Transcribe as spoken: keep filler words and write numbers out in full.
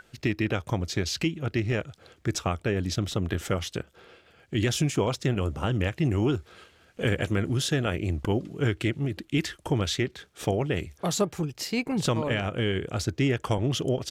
Det er det, der kommer til at ske, og det her betragter jeg ligesom som det første. Jeg synes jo også, det er noget meget mærkeligt noget, at man udsender en bog øh, gennem et, et kommercielt forlag. Og så Politikken. Som er, øh, altså det er kongens ord